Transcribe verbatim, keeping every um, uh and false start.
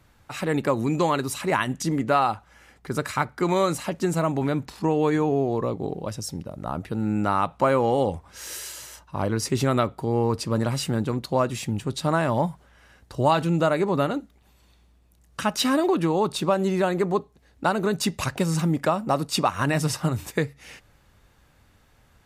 하려니까 운동 안 해도 살이 안 찝니다. 그래서 가끔은 살찐 사람 보면 부러워요라고 하셨습니다. 남편 나빠요. 아이를 셋이나 낳고 집안일 하시면 좀 도와주시면 좋잖아요. 도와준다라기보다는 같이 하는 거죠. 집안일이라는 게 뭐 나는 그런 집 밖에서 삽니까? 나도 집 안에서 사는데